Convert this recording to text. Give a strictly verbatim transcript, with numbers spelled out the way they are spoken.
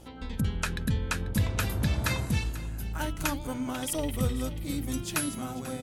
I compromise, overlook, even change my way.